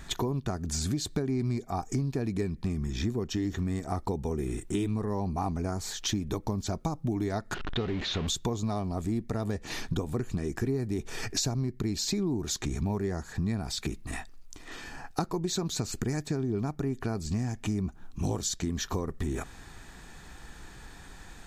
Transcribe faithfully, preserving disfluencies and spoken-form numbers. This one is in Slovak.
Kontakt s vyspelými a inteligentnými živočíchmi, ako boli imro, mamľas či dokonca papuliak, ktorých som spoznal na výprave do Vrchnej Kriedy, sa mi pri silúrskych moriach nenaskytne. Ako by som sa spriatelil napríklad s nejakým morským škorpiom.